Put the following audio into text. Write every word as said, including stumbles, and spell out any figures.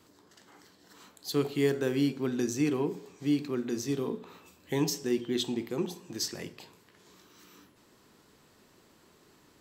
So here the v equal to zero, v equal to zero, hence the equation becomes this like.